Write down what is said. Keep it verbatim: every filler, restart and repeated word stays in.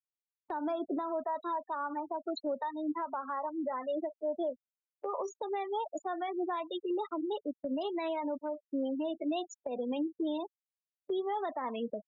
समय इतना होता था, काम ऐसा कुछ होता नहीं था, बाहर हम जा नहीं सकते थे। तो उस समय में समय सोसाइटी के लिए हमने इतने नए अनुभव किए हैं, इतने एक्सपेरिमेंट किए हैं कि मैं बता नहीं सकती।